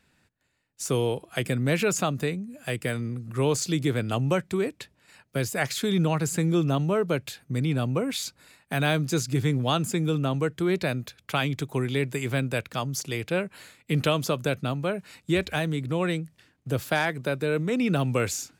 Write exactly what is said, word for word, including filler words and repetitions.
So I can measure something, I can grossly give a number to it, but it's actually not a single number, but many numbers. And I'm just giving one single number to it and trying to correlate the event that comes later in terms of that number. Yet I'm ignoring the fact that there are many numbers